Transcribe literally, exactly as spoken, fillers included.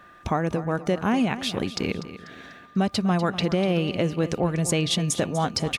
part of the work that I actually do. Much of my work today is with organizations that want to